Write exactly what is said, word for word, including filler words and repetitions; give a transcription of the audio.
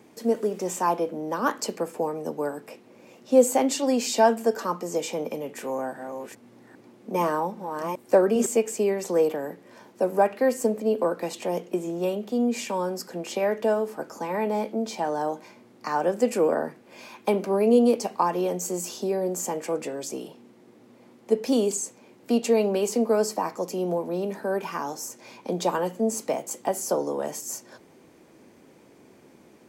ultimately decided not to perform the work, he essentially shoved the composition in a drawer. Now, thirty-six years later, the Rutgers Symphony Orchestra is yanking Schon's concerto for clarinet and cello out of the drawer and bringing it to audiences here in Central Jersey. The piece, featuring Mason Gross faculty Maureen Hurd House and Jonathan Spitz as soloists,